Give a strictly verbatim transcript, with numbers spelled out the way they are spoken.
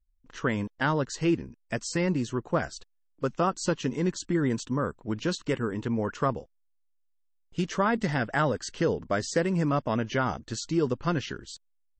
train Alex Hayden, at Sandy's request, but thought such an inexperienced merc would just get her into more trouble. He tried to have Alex killed by setting him up on a job to steal the Punishers.